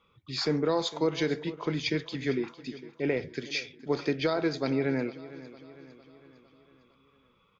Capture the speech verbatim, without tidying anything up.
Gli sembrò scorgere piccoli cerchi violetti, elettrici, volteggiare e svanire nell'aria.